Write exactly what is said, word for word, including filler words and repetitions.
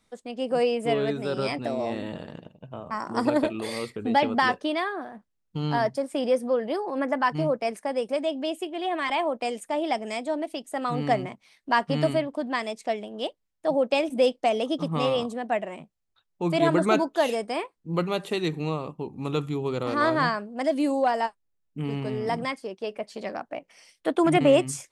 सोचने की कोई कोई जरूरत नहीं जरूरत है तो। नहीं है। हाँ, वो मैं हाँ। कर लूंगा, उसका टेंशन बट मत ले। बाकी ना, अ, हम्म। चल सीरियस बोल रही हूँ, मतलब बाकी हम्म। होटल्स का देख ले। देख बेसिकली हमारा है होटल्स का ही लगना है जो हमें फिक्स अमाउंट हम्म। करना है। बाकी तो हम्म। फिर खुद मैनेज कर लेंगे। तो होटल्स देख पहले कि कितने रेंज हाँ। में पड़ रहे हैं। फिर ओके, हम बट मैं उसको बुक कर देते हैं। बट मैं अच्छा ही देखूंगा, हो- मतलब व्यू वगैरह वाला हाँ है ना। हाँ, मतलब व्यू वाला। बिल्कुल हम्म। लगना चाहिए कि एक अच्छी जगह पे। तो तू मुझे भेज। हम्म।